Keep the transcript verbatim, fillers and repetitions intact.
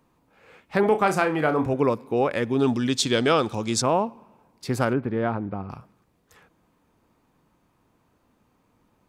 행복한 삶이라는 복을 얻고 애군을 물리치려면 거기서 제사를 드려야 한다.